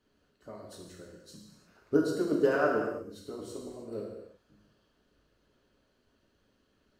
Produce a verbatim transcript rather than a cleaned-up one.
concentrates. Let's do a dab. Let's go some on the